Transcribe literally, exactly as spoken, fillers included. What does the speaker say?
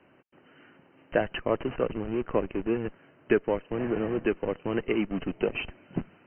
در چارت سازمانی کاگب دپارتمانی به نام دپارتمان A وجود داشت.